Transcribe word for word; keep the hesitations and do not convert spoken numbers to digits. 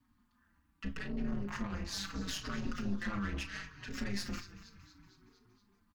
depending on the price, for the strength and courage to face the